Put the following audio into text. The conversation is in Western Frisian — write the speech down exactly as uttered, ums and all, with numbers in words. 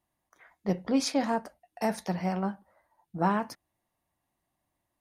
De plysje hat efterhelle wa't